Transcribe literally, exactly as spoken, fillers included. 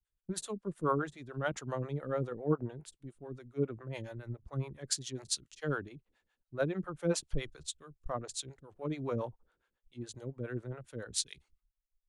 Whoso prefers either matrimony or other ordinance before the good of man and the plain exigence of charity, let him profess Papist or Protestant or what he will, he is no better than a Pharisee.